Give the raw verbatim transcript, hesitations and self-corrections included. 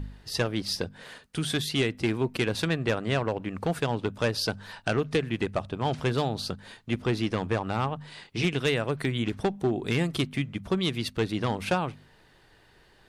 service. Tout ceci a été évoqué la semaine dernière lors d'une conférence de presse à l'hôtel du département en présence du président Bernard. Gilles Ray a recueilli les propos et inquiétudes du premier vice-président en charge